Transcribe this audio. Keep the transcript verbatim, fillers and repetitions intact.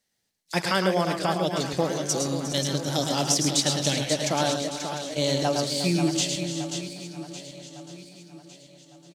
I kind of want to talk about the importance of men's mental health. Obviously, we just had the Johnny Depp trial, and that was a huge, huge